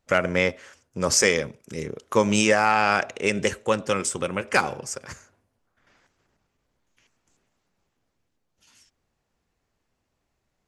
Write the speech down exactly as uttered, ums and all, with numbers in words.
comprarme, no sé, eh, comida en descuento en el supermercado. O sea,